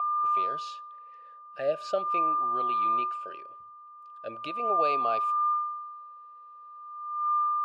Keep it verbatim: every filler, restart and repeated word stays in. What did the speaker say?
Fierce, I have something really unique for you. I'm giving away my